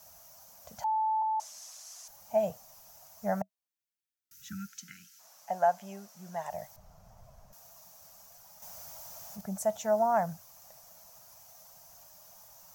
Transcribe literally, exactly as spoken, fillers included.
to tell hey, you're a man. Show up today. I love you, you matter. You can set your alarm.